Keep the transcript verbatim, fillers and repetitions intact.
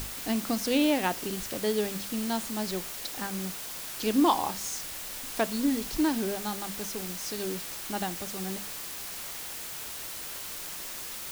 en konstruerad ilska. Det är ju en kvinna som har gjort en grimas för att likna hur en annan person ser ut när den personen